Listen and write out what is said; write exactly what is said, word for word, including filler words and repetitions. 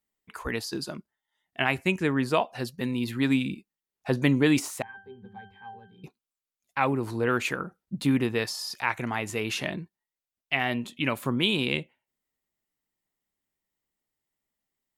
criticism. And I think the result has been these really has been really sapping the vitality out of literature due to this academization. And, you know, for me,